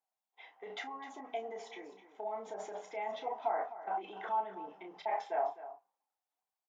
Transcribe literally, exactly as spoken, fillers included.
The tourism industry forms a substantial part of the economy in Texel.